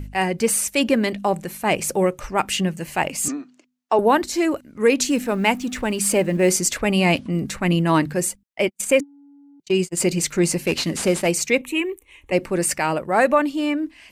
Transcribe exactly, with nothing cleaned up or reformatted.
a disfigurement of the face or a corruption of the face. Mm. I want to read to you from Matthew twenty-seven, verses twenty-eight and twenty-nine, because it says Jesus at his crucifixion, it says they stripped him, they put a scarlet robe on him,